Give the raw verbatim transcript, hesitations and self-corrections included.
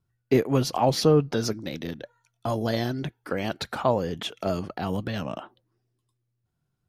It was also designated a land-grant college of Alabama.